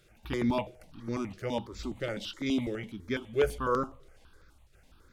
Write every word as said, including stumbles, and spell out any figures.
came up, wanted to come up with some kind of scheme where he could get with her